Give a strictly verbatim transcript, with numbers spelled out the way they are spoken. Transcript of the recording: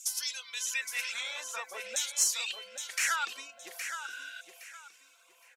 Freedom is in the hands of a Nazi. Copy, you copy, you copy.